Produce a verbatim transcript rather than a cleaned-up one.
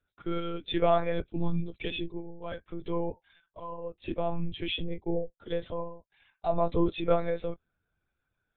그 지방에 부모님도 계시고 와이프도 어, 지방 출신이고 그래서 아마도 지방에서